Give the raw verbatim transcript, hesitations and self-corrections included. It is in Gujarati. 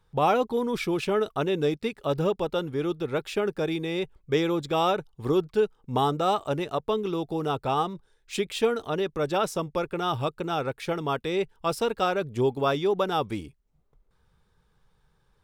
બાળકોનું શોષણ અને નૈતિક અધઃપતન વિરુદ્ધ રક્ષણ કરીને બેરોજગાર, વૃદ્ધ, માંદા અને અપંગ લોકોના કામ, શિક્ષણ અને પ્રજાસંપર્કના હક્કના રક્ષણ માટે અસરકારક જોગવાઈઓ બનાવવી.